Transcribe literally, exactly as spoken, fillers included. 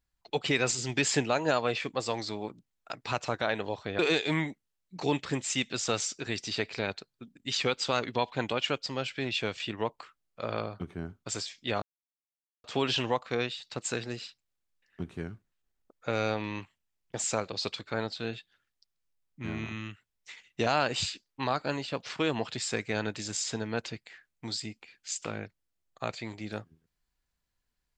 Okay, das ist ein bisschen lange, aber ich würde mal sagen, so ein paar Tage, eine Woche, ja. Äh, Im Grundprinzip ist das richtig erklärt. Ich höre zwar überhaupt keinen Deutschrap zum Beispiel, ich höre viel Rock, äh, Okay, was ist, ja, katholischen Rock höre ich tatsächlich. okay, Ähm, Das ist halt aus der Türkei natürlich. ja. Mm, ja, ich mag eigentlich, auch früher mochte ich sehr gerne diese Cinematic-Musik-Style-artigen Lieder.